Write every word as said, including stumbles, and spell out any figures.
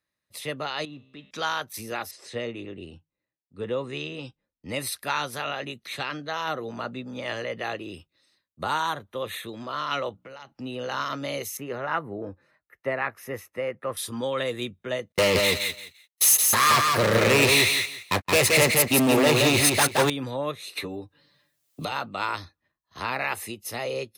Třeba i pytláci zastřelili. Kdo ví, nevzkázala-li k šandárům, aby mě hledali. Bartošu, málo platný, lámé si hlavu, kterak se z této smole vypleteš. Sakryš, a ke všeckému ležíš s takovým hošťu. Baba, harafica je